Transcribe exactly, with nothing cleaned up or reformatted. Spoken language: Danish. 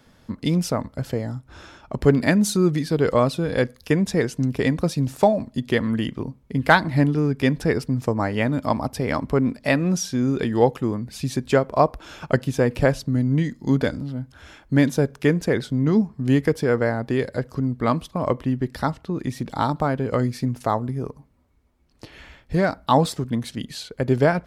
ensom affære. Og på den anden side viser det også, at gentagelsen kan ændre sin form igennem livet. En gang handlede gentagelsen for Marianne om at tage om på den anden side af jordkloden, sige sit job op og give sig i kast med en ny uddannelse. Mens at gentagelsen nu virker til at være det at kunne blomstre og blive bekræftet i sit arbejde og i sin faglighed. Her afslutningsvis er det værd at